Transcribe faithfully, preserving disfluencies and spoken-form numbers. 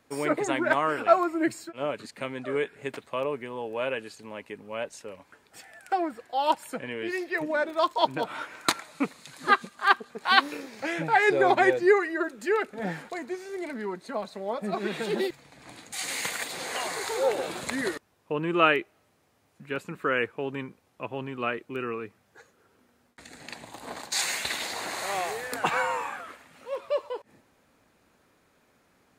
The wind because so I'm gnarly. I wasn't expecting. No, just come into it, hit the puddle, get a little wet. I just didn't like getting wet, so. That was awesome. Anyways, you didn't get wet at all. No. I had so no good. idea what you were doing. Wait, this isn't gonna be what Josh wants. Oh, oh, dude. Whole new light. Justin Frey holding a whole new light, literally.